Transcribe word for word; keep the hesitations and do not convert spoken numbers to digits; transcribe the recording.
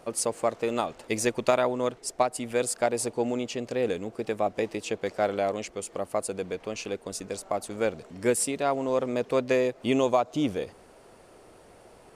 sau foarte înalt. Executarea unor spații verzi care să comunice între ele, nu câteva petece pe care le arunci pe o suprafață de beton și le consideri spațiu verde. Găsirea unor metode inovative